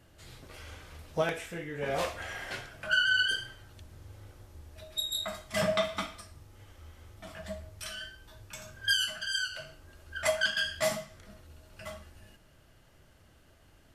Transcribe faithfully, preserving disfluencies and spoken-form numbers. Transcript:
Latch figured out.